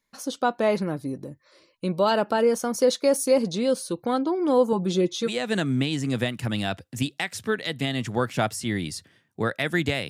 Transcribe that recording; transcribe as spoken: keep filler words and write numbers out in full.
diversos papéis na vida, embora pareçam se esquecer disso quando um novo objetivo... We have an amazing event coming up, the Expert Advantage Workshop Series, where every day